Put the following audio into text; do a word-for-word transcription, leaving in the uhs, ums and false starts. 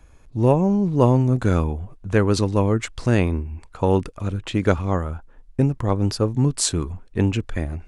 Long, long ago, there was a large plain called Arachigahara in the province of Mutsu in Japan.